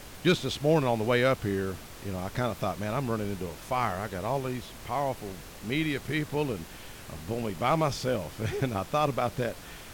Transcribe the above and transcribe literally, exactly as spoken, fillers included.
just this morning on the way up here, you know, I kind of thought, man, I'm running into a fire. I got all these powerful media people, and I'm only by myself. And I thought about that